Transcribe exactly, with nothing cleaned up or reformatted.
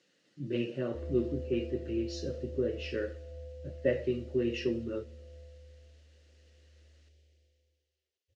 may help lubricate the base of the glacier, affecting glacial melt.